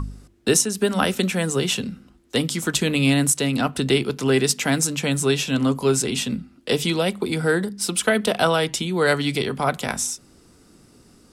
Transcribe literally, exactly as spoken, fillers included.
This has been Life in Translation. Thank you for tuning in and staying up to date with the latest trends in translation and localization. If you like what you heard, subscribe to L I T wherever you get your podcasts.